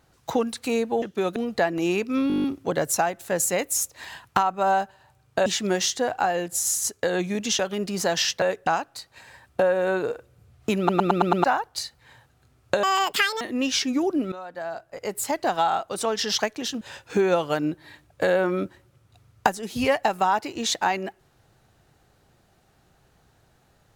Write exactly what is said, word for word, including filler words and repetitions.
Kundgebung, Bürger daneben oder zeitversetzt. Aber äh, ich möchte als äh, Jüdischerin dieser Stadt äh, in meiner Stadt äh, keine nicht Judenmörder et cetera solche schrecklichen hören. Ähm, also hier erwarte ich einen